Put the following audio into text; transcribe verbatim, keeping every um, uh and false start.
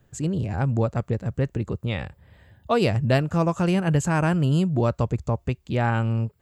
sini ya buat update-update berikutnya. Oh ya, dan kalau kalian ada saran nih buat topik-topik yang